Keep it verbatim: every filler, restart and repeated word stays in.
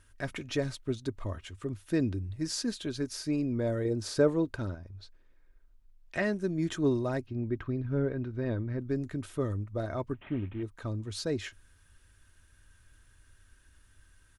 After Jasper's departure from Findon, his sisters had seen Marian several times, and the mutual liking between her and them had been confirmed by opportunity of conversation.